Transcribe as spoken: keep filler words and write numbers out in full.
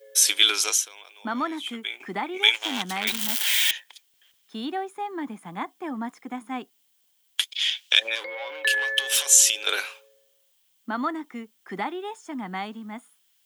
civilização lá no まもなく下り列車が参ります。黄色い線まで下がってお待ちください。É o homem que matou Facínora. まもなく下り列車が参ります。